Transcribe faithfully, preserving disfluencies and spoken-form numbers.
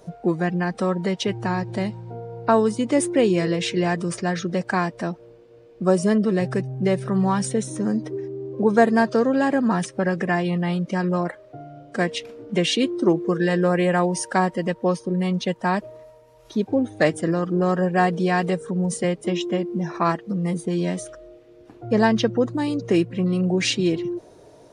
guvernator de cetate, a auzit despre ele și le-a dus la judecată. Văzându-le cât de frumoase sunt, guvernatorul a rămas fără grai înaintea lor, căci, deși trupurile lor erau uscate de postul neîncetat, chipul fețelor lor radia de frumusețe și de har dumnezeiesc. El a început mai întâi prin lingușiri,